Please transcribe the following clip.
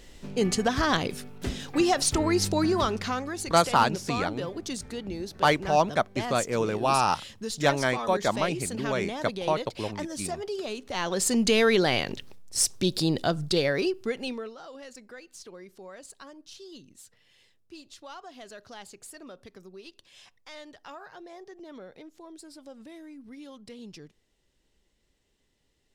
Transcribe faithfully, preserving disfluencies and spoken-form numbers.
into the hive. We have stories for you on Congress extending the farm bill, which is good news, but not the best news. The stress farmers face and how to navigate it, and the seventy-eighth Alice in Dairyland. Speaking of dairy, Brittany Merlot has a great story for us on cheese. Pete Schwaba has our classic cinema pick of the week, and our Amanda Nimmer informs us of a very real danger.